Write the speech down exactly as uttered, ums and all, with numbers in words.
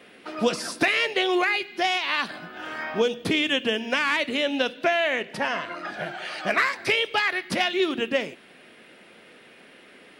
was standing right there when Peter denied him the third time. And I came by to tell you today,